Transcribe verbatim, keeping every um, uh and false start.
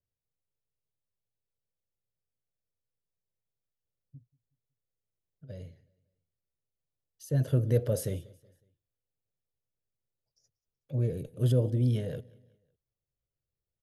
Ouais. C'est un truc dépassé. Oui, aujourd'hui, euh,